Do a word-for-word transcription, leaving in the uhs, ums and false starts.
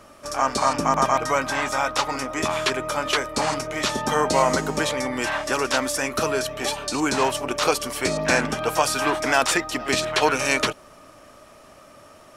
I'm, I'm, I'm, I'm LeBron James, I dunk on him, bitch. Get a contract, throw on the bitch. Curveball, make a bitch nigga miss. Yellow diamond, same color as pitch. Louis Lowe's with a custom fit. And the faucet look, and I'll take your bitch. Hold her hand,